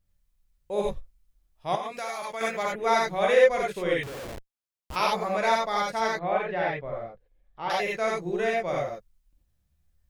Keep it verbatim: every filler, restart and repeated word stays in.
ओह, हम त अपन बटुआ घरे पर छोड़ि देलहुँ। आब हमरा पाछाँ घर जाय पड़त आ एतऽ घुरय पड़त।